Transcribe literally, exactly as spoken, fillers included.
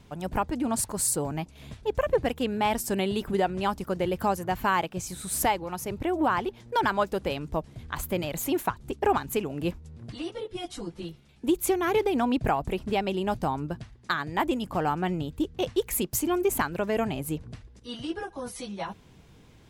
proprio di uno scossone, e proprio perché è immerso nel liquido amniotico delle cose da fare che si susseguono sempre uguali, non ha molto tempo. Astenersi, infatti, romanzi lunghi. Libri piaciuti. Dizionario dei nomi propri di Amelino Tomb, Anna di Niccolò Ammanniti e X Y di Sandro Veronesi. Il libro consigliato.